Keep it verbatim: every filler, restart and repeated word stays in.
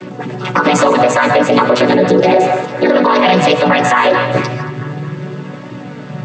Okay, so with the sun facing up, what you're going to do is you're going to go ahead and take the right side.